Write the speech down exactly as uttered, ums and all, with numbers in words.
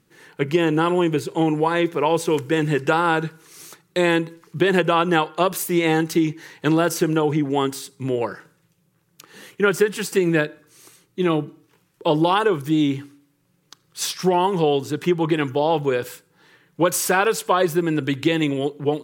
Again, not only of his own wife, but also of Ben-Hadad. And Ben-Hadad now ups the ante and lets him know he wants more. You know, it's interesting that, you know, a lot of the strongholds that people get involved with, what satisfies them in the beginning won't, won't